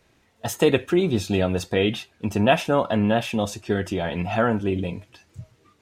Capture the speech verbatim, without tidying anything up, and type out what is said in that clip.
As stated previously on this page, international and national security are inherently linked.